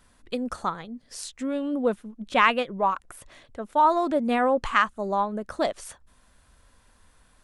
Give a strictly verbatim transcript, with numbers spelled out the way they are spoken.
incline, strewn with jagged rocks, to follow the narrow path along the cliffs.